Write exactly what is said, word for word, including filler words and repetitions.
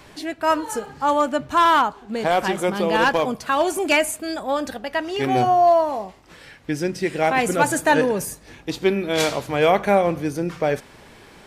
Willkommen zu Over the Pub mit Feist Mangard und tausend Gästen und Rebecca Miro. Genau. Wir sind hier gerade... Feist, was auf, ist da äh, los? Ich bin äh, auf Mallorca und wir sind bei